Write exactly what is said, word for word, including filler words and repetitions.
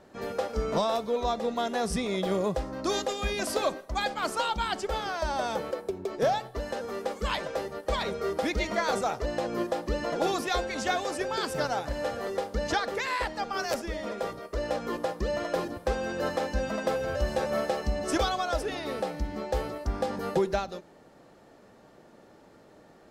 Logo, logo, manezinho, tudo isso vai passar, Batman! E... Vai, vai, fica em casa. Use álcool em gel, use máscara. Jaqueta, manezinho. Simbora, manezinho. Cuidado.